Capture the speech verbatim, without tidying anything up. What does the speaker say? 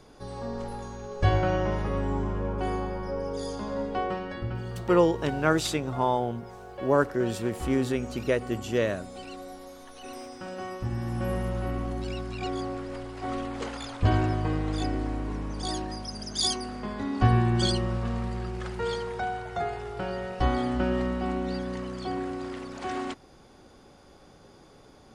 Hospital and nursing home workers refusing to get the jab.